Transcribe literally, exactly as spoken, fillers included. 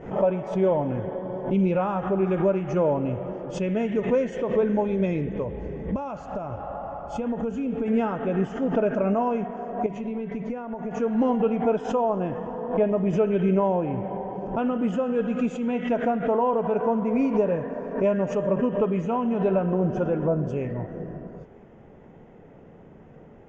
apparizione, i miracoli, le guarigioni. Se è meglio questo o quel movimento, basta, siamo così impegnati a discutere tra noi che ci dimentichiamo che c'è un mondo di persone che hanno bisogno di noi, hanno bisogno di chi si mette accanto loro per condividere e hanno soprattutto bisogno dell'annuncio del Vangelo.